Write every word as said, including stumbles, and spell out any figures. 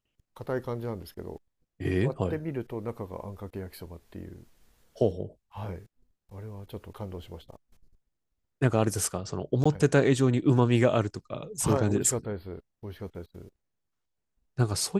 硬い感じなんですけど、えー、割ってみると中があんかけ焼きそばっていう。ほうほう。はい。あれはちょっと感動しました。なんかあれですか、その思ってた以上に旨味があるとか、はい、そういう感じですか。はい、美味しかったです。美味しかったです。なんかそう